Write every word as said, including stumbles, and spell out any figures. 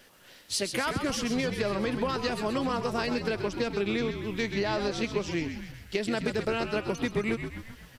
Σε κάποιο σημείο τη διαδρομή μπορούμε να διαφωνούμε αν αυτό θα είναι τριαντάφυλλο Απριλίου του δύο χιλιάδες είκοσι και έτσι να πείτε πρέπει να είναι τριαντάφυλλο Απριλίου